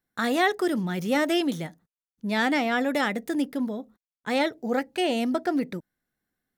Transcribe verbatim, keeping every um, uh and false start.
അയാൾക്കൊരു മര്യാദയുമില്ല. ഞാൻ അയാളുടെ അടുത്ത് നിക്കുമ്പോ അയാൾ ഉറക്കെ ഏമ്പക്കം വിട്ടു.